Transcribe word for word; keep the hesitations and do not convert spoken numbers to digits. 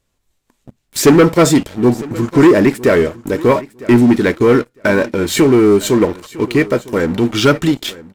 c'est le même principe. Donc vous le collez à l'extérieur, d'accord? Et vous mettez la colle à, euh, sur le sur l'encre. Ok, pas de problème. Donc j'applique